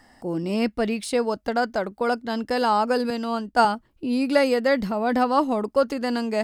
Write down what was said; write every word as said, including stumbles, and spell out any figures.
ಕೊನೇ ಪರೀಕ್ಷೆ ಒತ್ತಡ ತಡ್ಕೊಳಕ್ ನನ್ಕೈಲ್ ಆಗಲ್ವೇನೋ ಅಂತ ಈಗ್ಲೇ ಎದೆ ಢವಢವ ಹೊಡ್ಕೋತಿದೆ ನಂಗೆ.